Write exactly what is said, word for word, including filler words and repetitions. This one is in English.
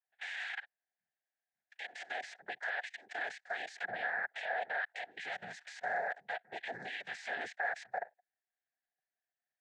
Most of the question first place to me are carrying out engines so that we can leave as soon as possible.